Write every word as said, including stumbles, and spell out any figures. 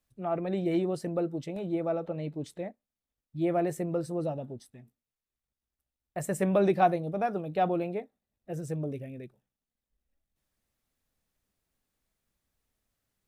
Normally यही वो symbol पूछेंगे, ये वाला तो नहीं पूछते हैं, ये वाले सिंबल्स वो ज़्यादा पूछते हैं। ऐसे सिंबल दिखा देंगे, पता है तुम्हें क्या बोलेंगे, ऐसे सिंबल दिखाएंगे, देखो